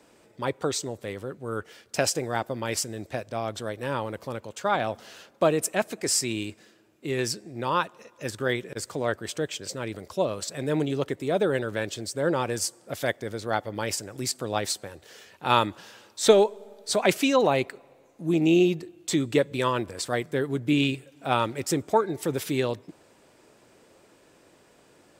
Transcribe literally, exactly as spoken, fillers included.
My personal favorite. We're testing rapamycin in pet dogs right now in a clinical trial, but its efficacy is not as great as caloric restriction. It's not even close. And then when you look at the other interventions, they're not as effective as rapamycin, at least for lifespan. Um, so, so I feel like we need to get beyond this, right? There would be, um, it's important for the field